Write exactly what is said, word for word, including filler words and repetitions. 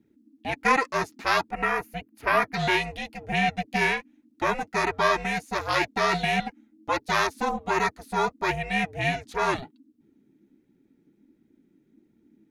एकर स्थापना शिक्षाक लैंगिक भेद के कम करबा में सहायता लेल पचासो बरख सँ पहिने भेल छल।